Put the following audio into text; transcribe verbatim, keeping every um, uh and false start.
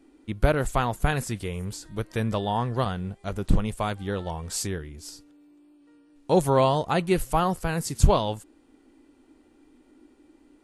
be better Final Fantasy games within the long run of the twenty-five year long series. Overall, I give Final Fantasy twelve